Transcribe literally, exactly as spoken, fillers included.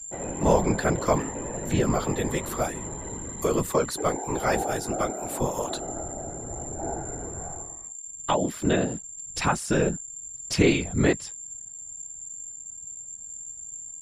Morgen kann kommen. Wir machen den Weg frei. Eure Volksbanken, Raiffeisenbanken vor Ort. Auf ne Tasse Tee mit